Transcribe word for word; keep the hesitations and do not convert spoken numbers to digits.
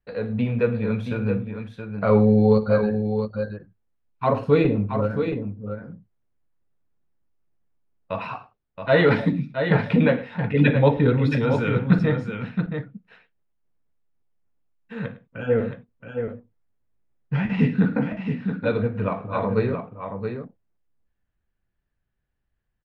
بي ام دبليو ام سبعة، او او حرفيا حرفيا فاهم؟ صح صح. ايوه. ايوه. اكنك اكنك اكنك مافيا روسي اكنك مافيا مثلا. روسي مثلا. ايوه ايوه. لا بجد، الع- لا بجد، العربيه الع- العربيه